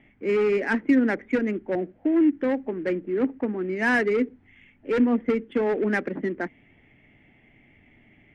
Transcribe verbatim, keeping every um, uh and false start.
Eh, ha sido una acción en conjunto con veintidós comunidades. Hemos hecho una presentación